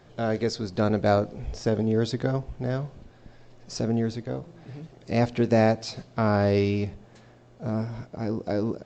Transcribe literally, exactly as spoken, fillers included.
uh, I guess was done about seven years ago now, seven years ago. Mm-hmm. After that, I, uh, I, I